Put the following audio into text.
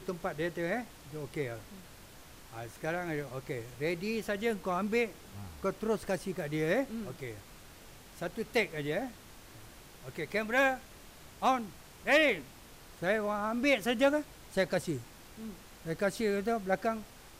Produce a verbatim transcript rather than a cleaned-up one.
tempat dia tu eh. Dia okey. Hmm. Ha, sekarang ada okey. Ready saja kau ambil. Ha. Kau terus kasih kat dia eh. Hmm. Okey. Satu take aja eh. Okey, kamera on. Ready. Saya ambil saja kan. Saya kasih. Hmm. Saya kasih tu belakang